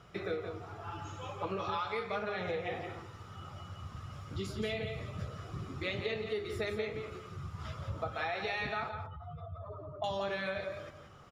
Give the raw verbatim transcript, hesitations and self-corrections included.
तो हम लोग आगे बढ़ रहे हैं, जिसमें व्यंजन के विषय में बताया जाएगा और